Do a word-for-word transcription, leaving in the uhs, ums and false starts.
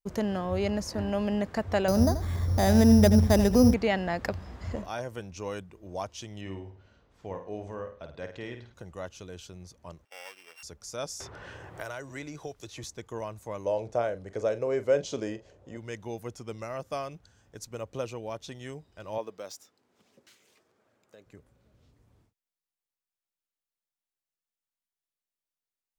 ነው የነሱን ነው ምንከተለውና ምን እንደምፈልጉ እንግዲህ ያናቀም I have enjoyed watching you for over a decade. Congratulations on all your success. And I really hope that you stick around for a long time because I know eventually you may go over to the marathon. It's been a pleasure watching you and all the best. Thank you.